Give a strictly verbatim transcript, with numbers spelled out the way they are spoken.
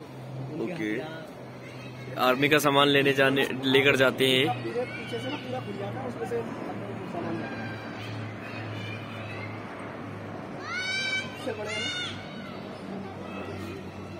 Okay, army का सामान लेने जाने लेकर जाते हैं। पीछे से ना पूरा खुल जाता है, उसमें से सामान जाता है। इससे बड़े